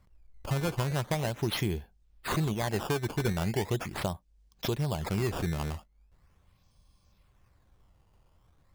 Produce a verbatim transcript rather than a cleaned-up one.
躺在床上翻来覆去，心里压着说不出的难过和沮丧。昨天晚上又失眠了。